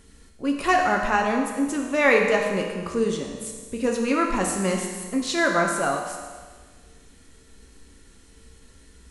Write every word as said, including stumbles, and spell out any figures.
We cut our patterns into very definite conclusions because we were pessimists and sure of ourselves.